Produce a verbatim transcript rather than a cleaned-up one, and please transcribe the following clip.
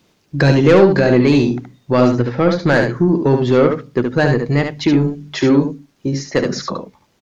Galileo Galilei was the first man who observed the planet Neptune through his telescope.